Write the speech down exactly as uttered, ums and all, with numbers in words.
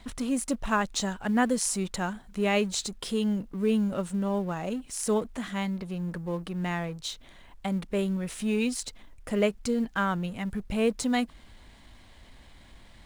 After his departure, another suitor, the aged King Ring of Norway, sought the hand of Ingeborg in marriage, and being refused, collected an army and prepared to make